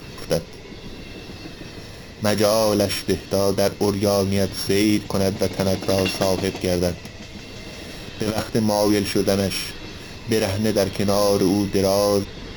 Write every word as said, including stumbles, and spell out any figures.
افتد. مجالش ده تا در عریانیت سیر کند و تنک را صاحب گردد. به وقت مایل شدنش برهنه در کنار او دراز